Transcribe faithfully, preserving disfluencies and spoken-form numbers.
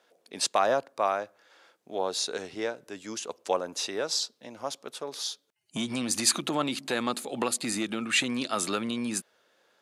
inspired by was uh, here the use of volunteers in hospitals. Jedním z diskutovaných témat v oblasti zjednodušení a zlevnění